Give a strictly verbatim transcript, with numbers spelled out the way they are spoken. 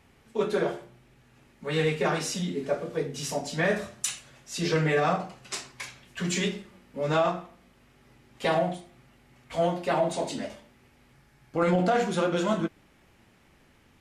Hauteur. Vous voyez, l'écart ici est à peu près de dix centimètres. Si je le mets là, tout de suite, on a quarante, trente, quarante centimètres. Pour le montage, vous aurez besoin de